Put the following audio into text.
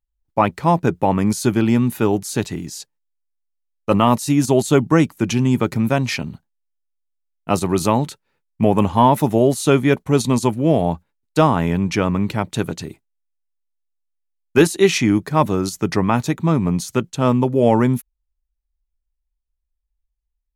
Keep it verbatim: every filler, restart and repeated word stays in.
by carpet-bombing civilian-filled cities. The Nazis also break the Geneva Convention. As a result, more than half of all Soviet prisoners of war die in German captivity. This issue covers the dramatic moments that turn the war in